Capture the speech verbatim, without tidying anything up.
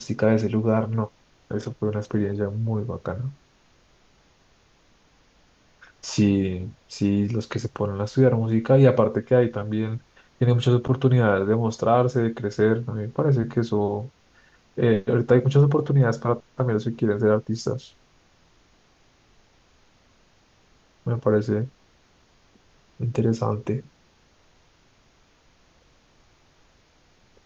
música de ese lugar, no. Eso fue una experiencia muy bacana. Sí, sí, los que se ponen a estudiar música y aparte que ahí también tiene muchas oportunidades de mostrarse, de crecer. A mí me parece que eso, eh, ahorita hay muchas oportunidades para también los que quieren ser artistas. Me parece interesante.